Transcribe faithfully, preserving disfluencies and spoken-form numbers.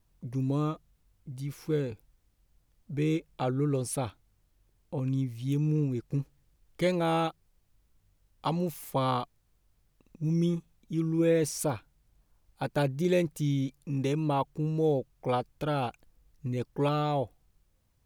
Juma jifue be alolonsa oni vie mu ekun kenga amufa mumi iluesa atadilenti nde makun mo klatra ne klao